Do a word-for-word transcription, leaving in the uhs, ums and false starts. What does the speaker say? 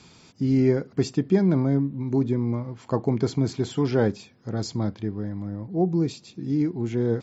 И постепенно мы будем в каком-то смысле сужать рассматриваемую область и уже